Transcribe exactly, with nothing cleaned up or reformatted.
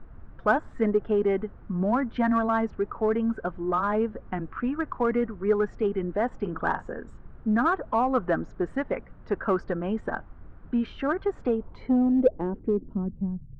plus syndicated more generalized recordings of live and pre-recorded real estate investing classes, not all of them specific to Costa Mesa. Be sure to stay tuned after podcast